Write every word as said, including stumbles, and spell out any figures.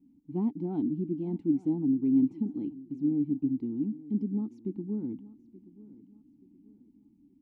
That done, he began to examine the ring intently, as Mary had been doing, and did not speak a word.